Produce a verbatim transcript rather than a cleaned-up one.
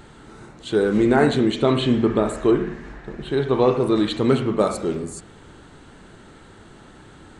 שמניין שמשתמשים בבאסקויל, שיש דבר כזה להשתמש בבאסקויל.